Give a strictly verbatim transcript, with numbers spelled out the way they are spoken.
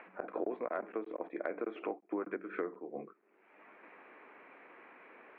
hat großen Einfluss auf die Altersstruktur der Bevölkerung.